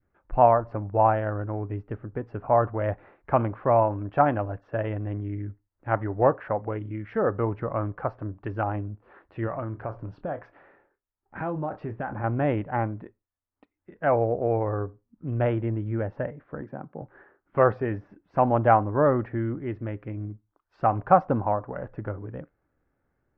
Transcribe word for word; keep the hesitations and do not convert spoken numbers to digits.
parts and wire and all these different bits of hardware coming from China, let's say, and then you have your workshop where you sure build your own custom design to your own custom specs. How much is that handmade and or, or made in the U S A, for example, versus someone down the road who is making some custom hardware to go with it?